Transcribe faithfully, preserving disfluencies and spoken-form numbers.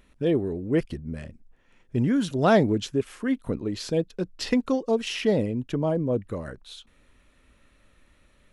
They were wicked men, and used language that frequently sent a tinkle of shame to my mudguards.